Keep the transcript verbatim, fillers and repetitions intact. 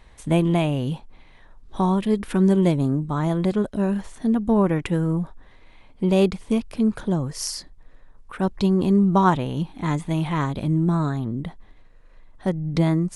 They lay, parted from the living by a little earth and a board or two, laid thick and close, corrupting in body as they had in mind, a dense